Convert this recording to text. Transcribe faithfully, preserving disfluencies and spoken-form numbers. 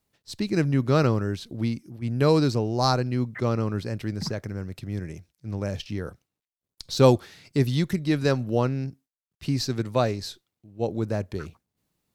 Speaking of new gun owners, we we know there's a lot of new gun owners entering the Second Amendment community in the last year. So if you could give them one piece of advice, what would that be?